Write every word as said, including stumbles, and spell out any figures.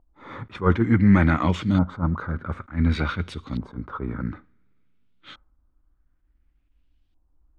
Ich wollte üben, meine Aufmerksamkeit auf eine Sache zu konzentrieren.